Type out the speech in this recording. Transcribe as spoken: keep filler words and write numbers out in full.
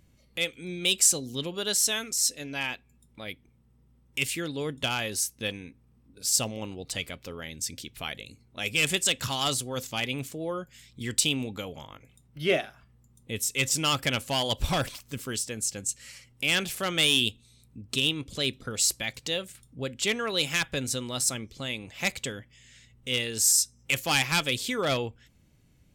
It makes a little bit of sense in that, like, if your lord dies, then someone will take up the reins and keep fighting. Like, if it's a cause worth fighting for, your team will go on. Yeah. It's it's not going to fall apart the first instance. And from a gameplay perspective, what generally happens unless I'm playing Hector is if I have a hero,